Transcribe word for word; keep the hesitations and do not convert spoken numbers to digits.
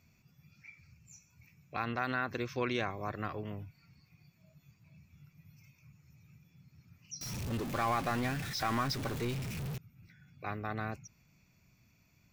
Lantana trifolia warna ungu. Untuk perawatannya sama seperti Lantana